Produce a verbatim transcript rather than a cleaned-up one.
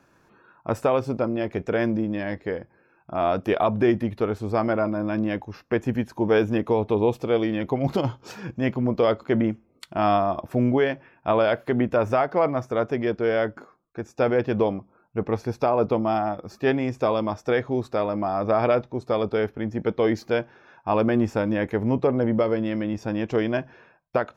A stále sú tam nejaké trendy, nejaké a, tie updaty, ktoré sú zamerané na nejakú špecifickú vec, niekoho to zostrelí, niekomu to, niekomu to ako keby a, funguje, ale ako keby tá základná stratégia to je, jak keď staviate dom, že proste stále to má steny, stále má strechu, stále má záhradku, stále to je v princípe to isté, ale mení sa nejaké vnútorné vybavenie, mení sa niečo iné. Tak